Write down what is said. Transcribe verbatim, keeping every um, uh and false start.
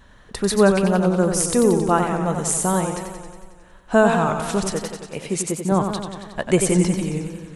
was working on a low stool by her mother's side. Her heart fluttered, if his did not, at this interview,